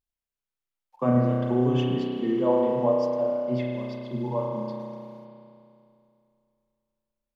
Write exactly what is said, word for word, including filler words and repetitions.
Organisatorisch ist Wildau dem Ortsteil Eichhorst zugeordnet.